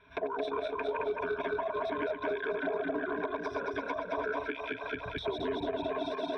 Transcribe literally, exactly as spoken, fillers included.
So we